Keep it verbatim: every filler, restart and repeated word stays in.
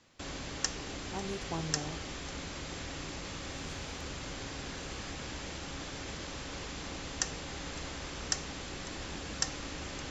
I need one more.